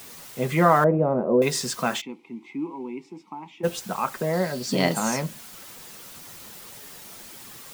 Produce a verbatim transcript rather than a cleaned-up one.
If you're already on an Oasis class ship, can two Oasis class ships dock there at the same yes. time?